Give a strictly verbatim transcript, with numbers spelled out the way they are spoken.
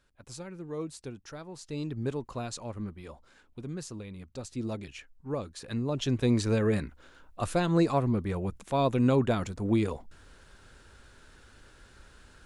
At the side of the road stood a travel-stained middle-class automobile with a miscellany of dusty luggage, rugs, and luncheon things therein. A family automobile with the father no doubt at the wheel.